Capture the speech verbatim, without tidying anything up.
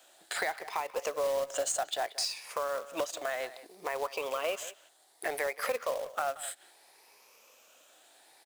preoccupied with the role of the subject for most of my, my working life. I'm very critical of